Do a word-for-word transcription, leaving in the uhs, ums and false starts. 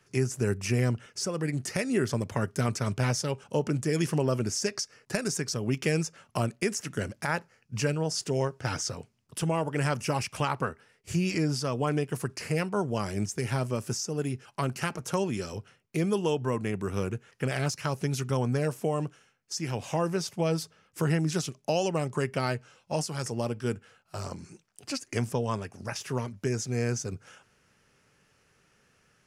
is their jam. Celebrating ten years on the park downtown Paso. Open daily from eleven to six, ten to six on weekends. On Instagram at General Store Paso. Tomorrow, we're going to have Josh Clapper. He is a winemaker for Tamber Wines. They have a facility on Capitolio in the Lobro neighborhood. Going to ask how things are going there for him, see how harvest was for him. He's just an all-around great guy. Also has a lot of good um, just info on like restaurant business and